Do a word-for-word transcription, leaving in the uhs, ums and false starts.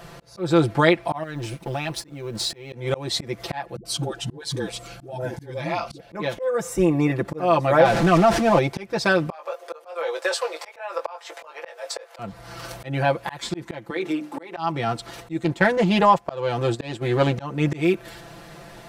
So those bright orange lamps that you would see, and you'd always see the cat with scorched whiskers walking through the house. No yeah. kerosene needed to put in. Oh my right? God! No, nothing at all. You take this out of the box. By the way, with this one, you take it out of the box, you plug it in. That's it, done. And you have actually you've got great heat, great ambiance. You can turn the heat off. By the way, on those days where you really don't need the heat.